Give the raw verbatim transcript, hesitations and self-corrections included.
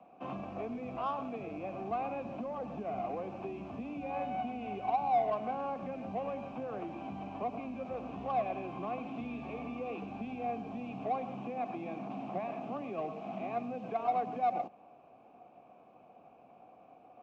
In the Omni, Atlanta, Georgia, with the T N T All-American Pulling Series. Hooking to the sled is nineteen eighty-eight T N T points champion Pat Friel and the Dollar Devil.